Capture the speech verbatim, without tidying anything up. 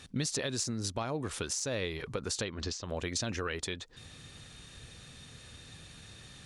Mister Edison's biographers say, but the statement is somewhat exaggerated,